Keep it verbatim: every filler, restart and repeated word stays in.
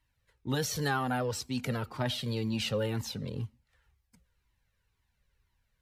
Listen now, and I will speak, and I'll question you, and you shall answer me.